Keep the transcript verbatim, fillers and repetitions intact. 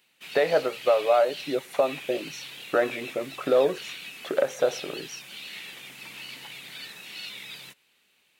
They have a variety of fun things, ranging from clothes to accessories.